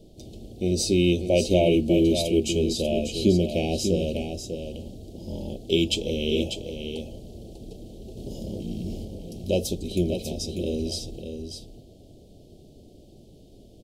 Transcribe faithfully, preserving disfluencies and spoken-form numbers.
You can see Vitality Boost, which is uh, humic acid, uh, H A. Um, that's what the humic acid is.